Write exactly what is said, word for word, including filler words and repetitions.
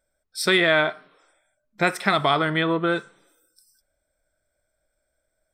So yeah, that's kind of bothering me a little bit.